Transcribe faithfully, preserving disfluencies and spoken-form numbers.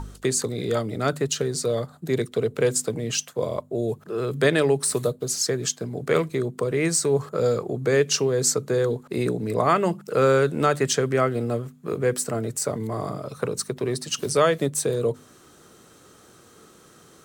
pisali javni natječaj za direktore predstavništva u Beneluxu, dakle sa sjedištem u Belgiji, u Parizu, u Beču, u S A D-u i u Milanu. Natječaj je objavljen na web stranicama Hrvatske turističke zajednice.